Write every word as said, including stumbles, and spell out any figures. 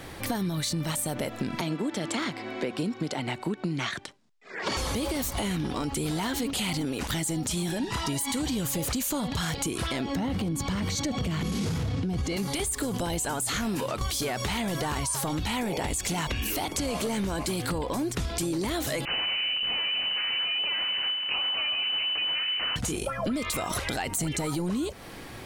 Aquamotion Wasserbetten. Ein guter Tag beginnt mit einer guten Nacht. Big F M und die Love Academy präsentieren die Studio vierundfünfzig Party im Perkins Park Stuttgart. Mit den Disco Boys aus Hamburg, Pierre Paradise vom Paradise Club, fette Glamour Deko und die Love Academy. Mittwoch, dreizehnten Juni.